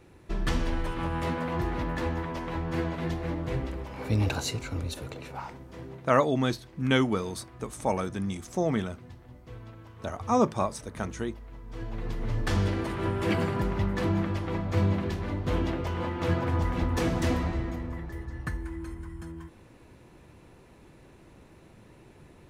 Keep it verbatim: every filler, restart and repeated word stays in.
Wen interessiert schon, wie es wirklich war? There are almost no wills that follow the new formula. There are other parts of the country